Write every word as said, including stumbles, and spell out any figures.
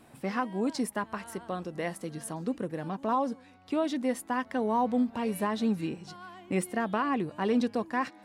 Ferragutti está participando desta edição do programa Aplauso, que hoje destaca o álbum Paisagem Verde. Nesse trabalho, além de tocar